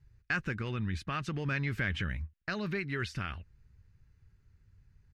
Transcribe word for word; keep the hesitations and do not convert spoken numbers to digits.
Ethical and responsible manufacturing. Elevate your style.